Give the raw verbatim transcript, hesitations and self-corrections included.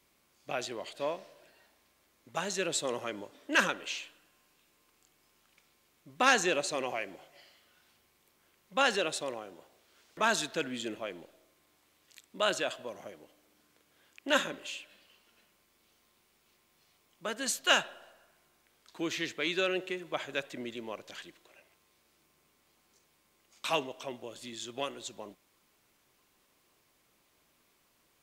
بعضی وقتا بعضی رسانه های ما، نه همش، بعضی رسانه های ما بعضی رسانه های ما بعضی تلویزیون های ما بعضی اخبار های ما، نه همش، بدسته کوشش به این دارن که وحدت ملی ما را تخریب کنن. قوم و قوم بازی، زبان و زبان